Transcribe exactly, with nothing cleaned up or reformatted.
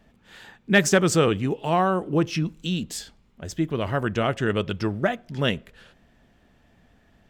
Next episode, you are what you eat. I speak with a Harvard doctor about the direct link